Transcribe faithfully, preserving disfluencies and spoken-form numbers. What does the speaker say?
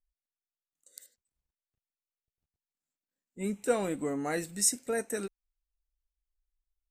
Então, Igor, mas bicicleta